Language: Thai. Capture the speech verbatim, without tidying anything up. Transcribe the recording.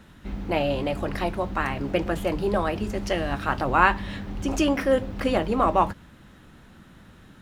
ในในคนไข้ทั่วไปมันเป็นเปอร์เซ็นต์ที่น้อยที่จะเจอค่ะแต่ว่าจริงๆคือคืออย่างที่หมอบอก